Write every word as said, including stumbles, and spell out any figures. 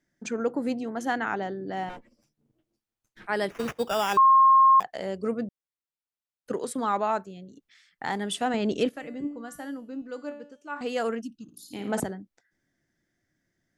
انشر لكم فيديو مثلا على ال على الفيسبوك او على جروب ترقصوا مع بعض. يعني انا مش فاهمه يعني ايه الفرق بينكم مثلا وبين بلوجر بتطلع هي اوريدي بترقص يعني مثلا.